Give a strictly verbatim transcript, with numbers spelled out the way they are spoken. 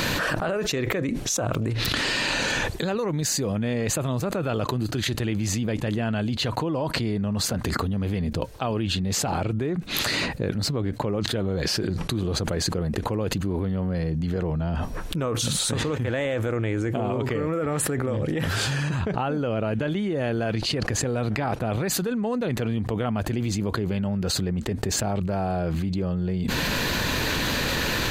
alla ricerca di sardi. La loro missione è stata notata dalla conduttrice televisiva italiana Alicia Colò, che nonostante il cognome veneto ha origini sarde. Eh, non sapevo che Colò, cioè, vabbè, tu lo saprai sicuramente, Colò è tipico cognome di Verona. No, so solo che lei è veronese, come ah, okay. una delle nostre glorie. Allora, da lì la ricerca si è allargata al resto del mondo all'interno di un programma televisivo che va in onda sull'emittente sarda Video Online.